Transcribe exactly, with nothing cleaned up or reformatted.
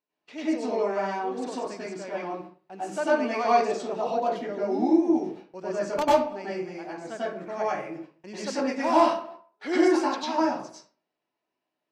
kids all around, all sorts of things going on, and suddenly either sort of a whole bunch of people go, ooh, or there's a bump maybe, and a sudden crying, and you suddenly think, ah, oh, who's that child?